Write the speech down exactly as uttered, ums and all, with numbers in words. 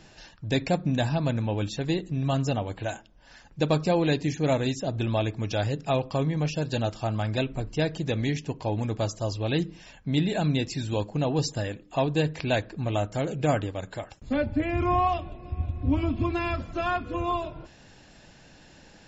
د کب نهمه نومول شوې نمانځنه وکړه. د پکتیا ولایتي شورا رئیس عبدالمالک مجاهد او قومي مشر جنات خان منګل پکتیا کې د میشتو قومونو په استازولۍ ملي امنیتي ځواکونه وستایل او د کلک ملاتړ ډاډ یې ورکړ.